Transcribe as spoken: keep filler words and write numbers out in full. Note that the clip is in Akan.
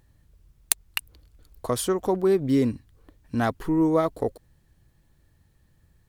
Kɔsɔrɔ kɔbɔ ebien na puruwa kɔkɔɔ.